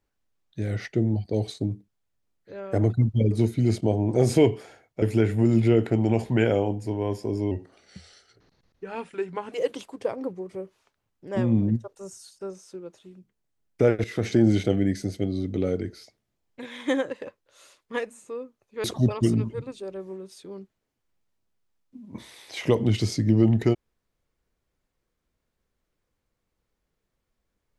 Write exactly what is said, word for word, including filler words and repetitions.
Ja, stimmt, macht auch Sinn. Ja, Ja. man könnte halt so vieles machen. Also, halt vielleicht Villager können noch mehr und sowas. Also, Ja, vielleicht machen die endlich gute Angebote. Naja, wobei, ich hm. glaube, das, ist- das ist zu übertrieben. Vielleicht verstehen sie sich dann wenigstens, wenn du sie beleidigst. Ja. Meinst du? Ich meine, Ist das war gut. noch so eine Villager-Revolution. Ich glaube nicht, dass sie gewinnen können.